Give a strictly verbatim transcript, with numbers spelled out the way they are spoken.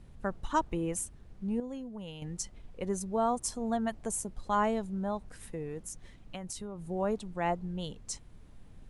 For puppies, newly weaned, it is well to limit the supply of milk foods and to avoid red meat.